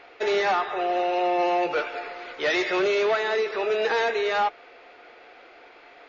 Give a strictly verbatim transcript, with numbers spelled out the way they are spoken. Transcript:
يعقوب يرثني ويرث من آل يعقوب